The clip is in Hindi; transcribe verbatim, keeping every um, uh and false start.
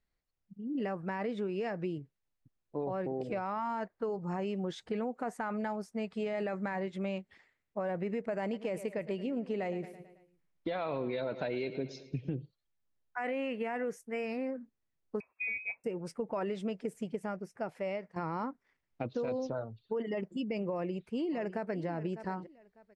लव मैरिज हुई है अभी। और ओहो। क्या तो भाई मुश्किलों का सामना उसने किया है लव मैरिज में। और अभी भी पता नहीं कैसे कटेगी उनकी लाइफ। क्या हो गया बताइए कुछ। अरे यार उसने उससे उसको कॉलेज में किसी के साथ उसका अफेयर था। तो अच्छा अच्छा। वो लड़की बंगाली थी, लड़का पंजाबी था।